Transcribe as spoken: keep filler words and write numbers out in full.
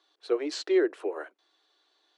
so he steered for it.